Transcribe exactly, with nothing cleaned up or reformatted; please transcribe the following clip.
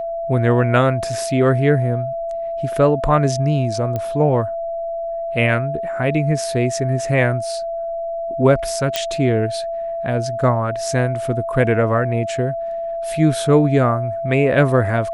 When there were none to see or hear him, he fell upon his knees on the floor, and, hiding his face in his hands, wept such tears as God send for the credit of our nature, few so young may ever have